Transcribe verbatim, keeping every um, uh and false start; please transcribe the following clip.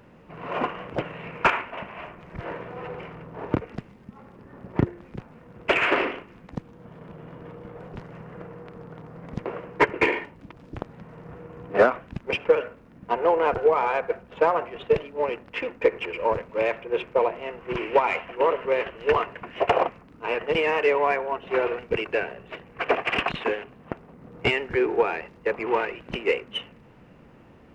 Yeah? Mister President, I know not why, but Salinger said he wanted two pictures autographed to this fella Andrew White. He autographed one. I have any idea why he wants the other one, but he does. It's uh, Andrew White, W Y E T H.